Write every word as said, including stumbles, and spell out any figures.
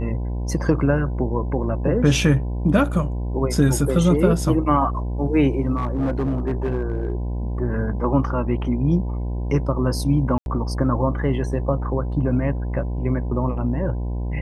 ces trucs-là pour, pour la Pour pêche. pêcher. D'accord. Oui, C'est pour c'est très pêcher. intéressant. Il m'a, oui, il m'a, il m'a demandé de, de, de rentrer avec lui. Et par la suite, donc, lorsqu'on a rentré, je sais pas, trois kilomètres, quatre kilomètres dans la mer,